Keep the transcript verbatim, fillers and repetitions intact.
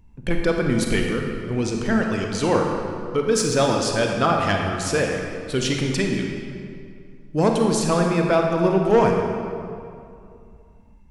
picked up a newspaper and was apparently absorbed, but Missus Ellis had not had her say, so she continued. Walter was telling me about the little boy.